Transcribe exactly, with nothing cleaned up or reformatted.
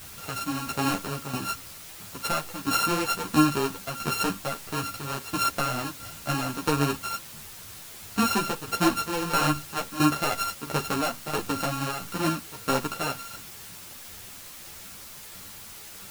as the internet evolved. The party was greatly injured as the setback pushed towards his spine and under the ribs. This was a potentially life-threatening catch because the left leg was on the abdomen before the crash.